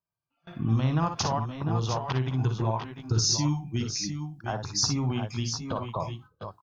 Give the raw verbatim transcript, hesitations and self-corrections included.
Menatrot was operating the blog The Sioux Weekly at sioux weekly dot com.